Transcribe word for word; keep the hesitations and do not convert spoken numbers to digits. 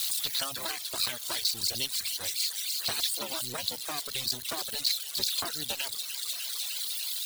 to counteract the higher prices and interest rates. Cash flow on rental properties in Providence is harder than ever.